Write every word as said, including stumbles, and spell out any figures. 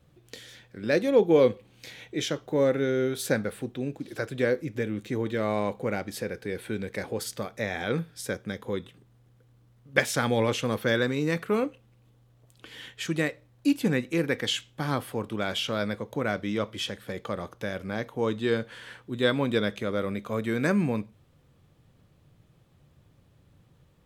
Legyalogol, és akkor ö, szembefutunk, tehát ugye itt derül ki, hogy a korábbi szeretője, főnöke hozta el Sethnek, hogy beszámolhasson a fejleményekről, és ugye itt jön egy érdekes pálfordulása ennek a korábbi Japisekfej karakternek, hogy uh, ugye mondja neki a Veronika, hogy ő nem mond